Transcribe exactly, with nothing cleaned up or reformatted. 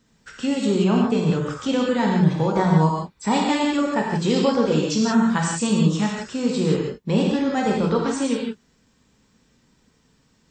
きゅうじゅうよんてんろくキログラム の砲弾を最大仰角じゅうごどで いちまんはっせんにひゃくきゅうじゅうメートルまで届かせる。